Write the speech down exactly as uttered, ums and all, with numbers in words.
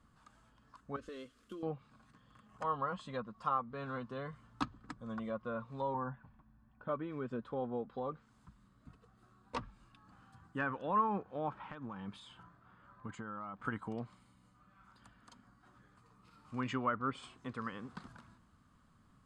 with a dual armrest. You got the top bin right there, and then you got the lower cubby with a twelve volt plug. You have auto off headlamps, which are uh, pretty cool. Windshield wipers, intermittent.